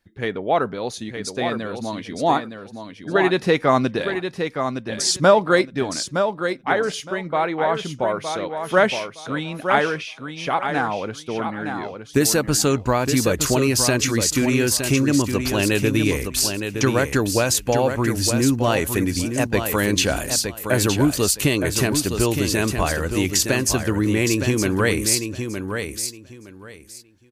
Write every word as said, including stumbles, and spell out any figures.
pay the water bill so you can stay in there as long as you want. You're ready to take on the day. Ready to take on the day. And smell great doing it. Smell great. Irish Spring Body Wash and Bar Soap. Fresh, green, Irish. Shop now at a store near you. This episode brought to you by twentieth Century Studios' Kingdom of the Planet of the Apes. Director Wes Ball breathes new life into the epic franchise. As a ruthless king attempts to build his empire at the expense of the remaining human race.